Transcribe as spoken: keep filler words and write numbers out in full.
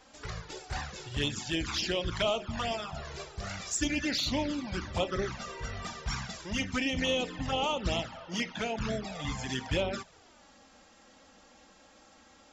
Есть девчонка одна среди шумных подруг, неприметна она никому из ребят.